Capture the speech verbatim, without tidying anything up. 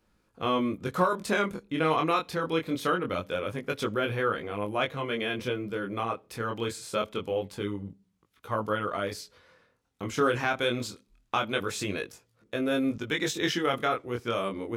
Um, the carb temp, you know, I'm not terribly concerned about that. I think that's a red herring. On a Lycoming engine, they're not terribly susceptible to carburetor ice. I'm sure it happens. I've never seen it. And then the biggest issue I've got with um, with